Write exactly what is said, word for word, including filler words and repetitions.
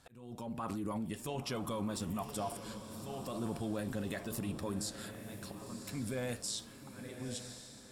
It all gone badly wrong. You thought Joe Gomez had knocked off. You thought that Liverpool weren't going to get the three points. And then Cleland converts, and it was